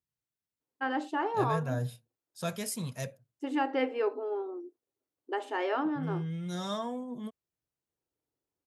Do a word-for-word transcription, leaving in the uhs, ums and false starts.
A da É Xiaomi. verdade. Só que assim, é Você já teve algum da Xiaomi ou não? não.